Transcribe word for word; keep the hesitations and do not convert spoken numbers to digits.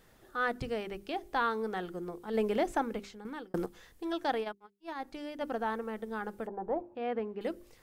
ആറ്റുകൈതയ്ക്ക് താങ്ങ് നൽകുന്നു അല്ലെങ്കിൽ സംരക്ഷണം നൽകുന്നു. നിങ്ങൾക്കറിയാമോ ഈ ആറ്റുകൈത പ്രധാനമായിട്ടും കാണപ്പെടുന്നത് ഏതെങ്കിലും